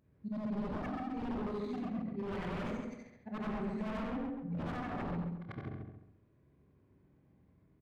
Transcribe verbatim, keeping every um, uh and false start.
Il est porté au sud et à l'est par des zones